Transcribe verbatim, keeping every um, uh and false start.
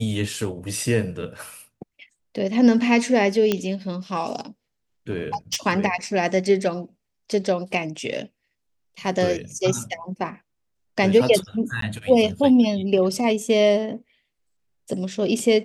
义是无限的。对，他能拍出来就已经很好了，对传达对出来的这种这种感觉，他的一对，些想他法，感觉也对他存在就已为后经很面留下一些怎么说一些